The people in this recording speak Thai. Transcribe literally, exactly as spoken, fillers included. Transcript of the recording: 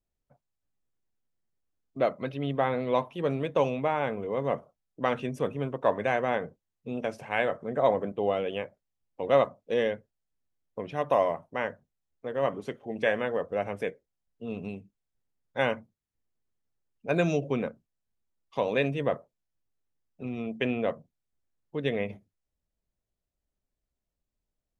แบบมันจะมีบางล็อกที่มันไม่ตรงบ้างหรือว่าแบบบางชิ้นส่วนที่มันประกอบไม่ได้บ้างอืมแต่สุดท้ายแบบมันก็ออกมาเป็นตัวอะไรเงี้ยผมก็แบบเออผมชอบต่อมากแล้วก็แบบรู้สึกภูมิใจมากแบบเวลาทำเสร็จอืมอืมอ่าแล้วในมุมคุณอ่ะของเล่นที่แบบอืมเป็นแบบพูดยังไง